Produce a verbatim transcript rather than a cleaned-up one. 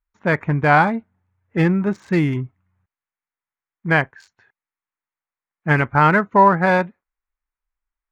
that can die in the sea. Next, and upon her forehead